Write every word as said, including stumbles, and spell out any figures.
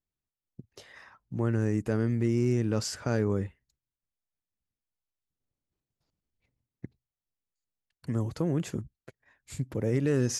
Bueno, y también vi Los Highway. Me gustó mucho. Por ahí les